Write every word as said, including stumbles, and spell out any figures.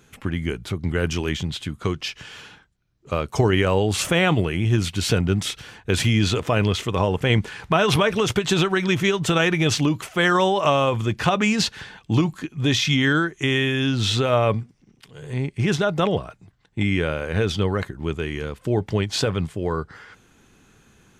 Pretty good. So congratulations to Coach uh, Coryell's family, his descendants, as he's a finalist for the Hall of Fame. Miles Mikolas pitches at Wrigley Field tonight against Luke Farrell of the Cubbies. Luke this year is um, he, he has not done a lot. He uh, has no record with a uh, four point seven four